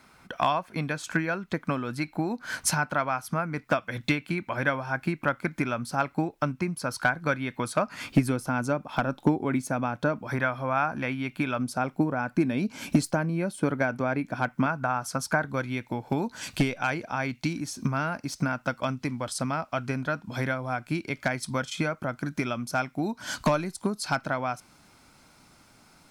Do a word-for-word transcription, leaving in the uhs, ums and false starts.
Of industrial टेक्नोलोजीको छात्रावासमा मृत भेटिएकी भैरवाहाकी प्रकृति लम्सालको अन्तिम संस्कार गरिएको छ। हिजो साँझ भारतको ओडिसाबाट भैरवा ल्याइएकी लम्सालको राति नै स्थानीय स्वर्गद्वारी घाटमा दाह संस्कार गरिएको हो। केआईआईटीमा स्नातक अन्तिम वर्षमा अध्ययनरत भैरवाहाकी एक्काइस वर्षीय प्रकृति लम्सालको कलेजको छात्रावास